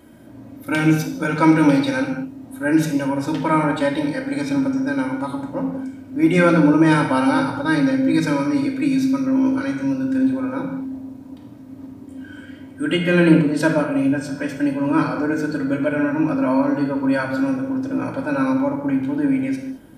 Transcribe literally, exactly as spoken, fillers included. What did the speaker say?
Friends, welcome to my channel. Friends, இந்த ஒரு சூப்பரான chatting application பத்தி தான் நாம பார்க்க போறோம். வீடியோ வந்து முழுமையா பாருங்க. அப்பதான் இந்த application வந்து எப்படி யூஸ் பண்றோம் அனைத்தும் வந்து தெரிஞ்சுக்கலாம். YouTube channel நீங்க புதுசா பார்க்கறீங்கன்னா subscribe பண்ணிக்கோங்க. அதோட சேர்த்து bell button வரும். அதுல all இருக்கக்கூடிய ஆப்ஷன் வந்து கொடுத்துருங்க. அப்பதான் நாம போடக்கூடிய புது வீடியோஸ்